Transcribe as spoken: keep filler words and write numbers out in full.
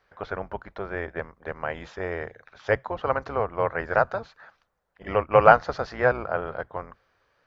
cocer un poquito de, de- de maíz eh, seco, solamente lo, lo rehidratas y lo, lo lanzas así al, al- al- con,